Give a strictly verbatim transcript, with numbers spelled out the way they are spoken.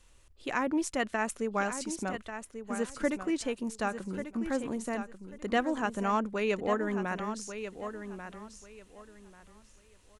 He eyed me steadfastly whilst he, he smoked, as if critically taking stock of me, and presently said, "The devil hath an odd way of ordering matters."